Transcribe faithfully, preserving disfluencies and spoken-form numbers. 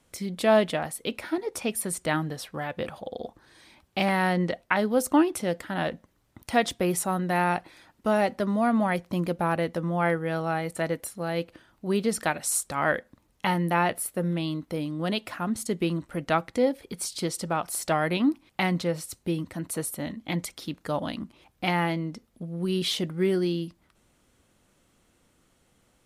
to judge us, it kind of takes us down this rabbit hole. And I was going to kind of touch base on that, but the more and more I think about it, the more I realize that it's like, we just got to start. And that's the main thing. When it comes to being productive, it's just about starting and just being consistent and to keep going. And we should really